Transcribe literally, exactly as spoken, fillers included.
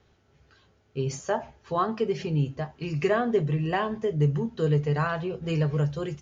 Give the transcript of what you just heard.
Essa fu anche definita "il grande e brillante debutto letterario dei lavoratori